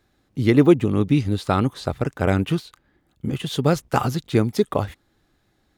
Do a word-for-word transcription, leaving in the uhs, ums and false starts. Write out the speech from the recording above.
ییٚلہ بہٕ جنوبی ہندوستانک سفر کران چھس، مےٚ چھ صبحس تازٕ چٔمۍژِ کافی